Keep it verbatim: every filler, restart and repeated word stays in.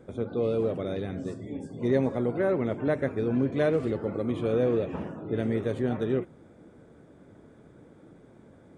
Hacer todo deuda para adelante. Queríamos dejarlo claro, con las placas quedó muy claro que los compromisos de deuda de la administración anterior